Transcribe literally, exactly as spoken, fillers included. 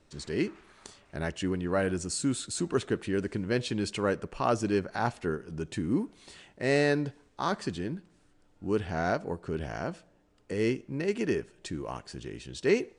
state. And actually, when you write it as a su superscript here, the convention is to write the positive after the two. And oxygen would have, or could have, a negative two oxidation state.